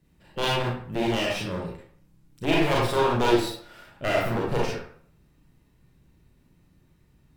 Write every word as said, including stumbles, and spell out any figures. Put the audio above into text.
in the National League. He becomes stolen base uh, from the pitcher.